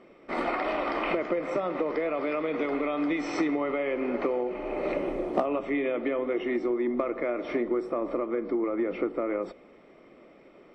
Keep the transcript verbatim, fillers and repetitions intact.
Beh, pensando che era veramente un grandissimo evento, alla fine abbiamo deciso di imbarcarci in quest'altra avventura, di accettare la